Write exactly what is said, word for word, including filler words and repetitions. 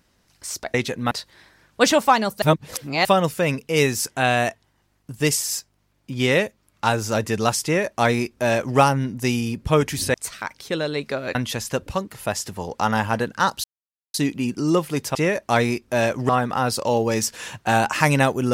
Stage at Matt. What's your final thing? Um, yeah. Final thing is uh, this year, as I did last year, I uh, ran the Poetry Stage spectacularly good Manchester Punk Festival, and I had an absolutely lovely time here. I uh, rhyme as always, uh, hanging out with